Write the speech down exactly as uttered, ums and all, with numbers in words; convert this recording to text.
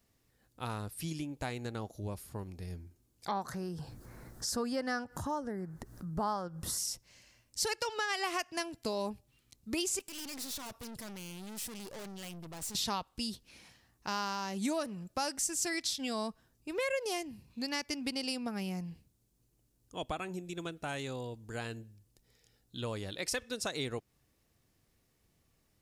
uh, feeling tayo na nakukuha from them. Okay. So, yan ang colored bulbs. So, itong mga lahat ng to, basically, nag-shopping kami, usually online, diba? Sa Shopee. Uh, yun. Pag sa search nyo, yung meron yan. Doon natin binili yung mga yan. Oh, parang hindi naman tayo brand loyal. Except dun sa Aero.